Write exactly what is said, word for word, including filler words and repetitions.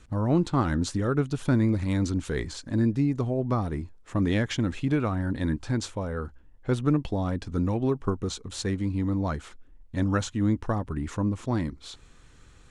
our own times, the art of defending the hands and face, and indeed the whole body, from the action of heated iron and intense fire, has been applied to the nobler purpose of saving human life and rescuing property from the flames.